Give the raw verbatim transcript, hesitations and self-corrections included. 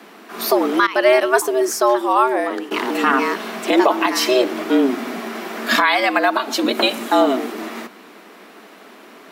ศูนย์ใหม่ but it must have been so hard ครับเห็นบอกอาชีพขายอะไรมาแล้วบ้างชีวิตนี้เออ